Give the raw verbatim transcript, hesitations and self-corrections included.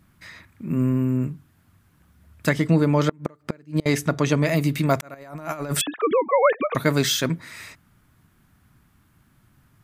Mm, tak jak mówię, może Brock Purdy nie jest na poziomie M V P Matta Ryana, ale w trochę wyższym.